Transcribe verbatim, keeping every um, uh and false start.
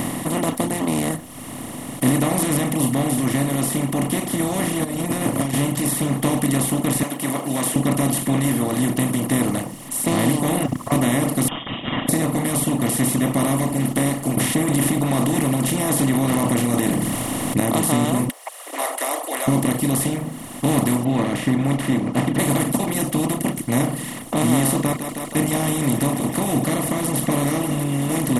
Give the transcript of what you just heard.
da pandemia. Ele dá uns exemplos bons do gênero assim, por que que hoje ainda a gente se entope de açúcar, sendo que o açúcar está disponível ali o tempo inteiro, né? Sim. Aí ele conta, da época, você ia comer açúcar, você se deparava com o pé com, cheio de figo maduro, não tinha essa de vou levar para a geladeira, né? Você uhum. macaco, olhava para aquilo assim, oh, deu boa, achei muito figo. Aí pegava e comia tudo, porque, né? Uhum. E isso tá, tá, tá D N A ainda. Então, o cara faz uns paralelos muito